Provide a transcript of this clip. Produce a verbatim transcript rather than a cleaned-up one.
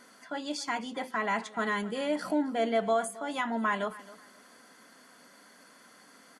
های شدید فلج کننده خون به لباسهایم و ملافه